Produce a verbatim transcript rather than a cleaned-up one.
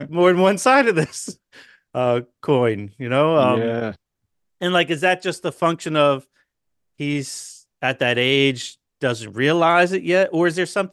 more than one side of this uh, coin, you know? Um, yeah. And like, is that just a function of he's at that age, doesn't realize it yet? Or is there something